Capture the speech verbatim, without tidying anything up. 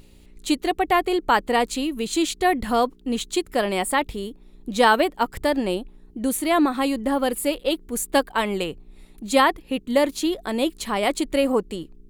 चित्रपटातील पात्राची विशिष्ट ढब निश्चित करण्यासाठी जावेद अख्तरने दुसऱ्या महायुद्धावरचे एक पुस्तक आणले, ज्यात हिटलरची अनेक छायाचित्रे होती.